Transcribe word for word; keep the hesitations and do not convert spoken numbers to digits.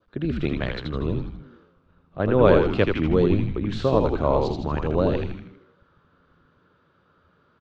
Good evening, Maximilian. I know I have kept you waiting, but you saw the cause of my delay.